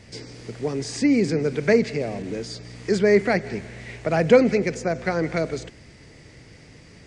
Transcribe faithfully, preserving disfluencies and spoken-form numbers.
that one sees in the debate here on this is very frightening. But I don't think it's their prime purpose to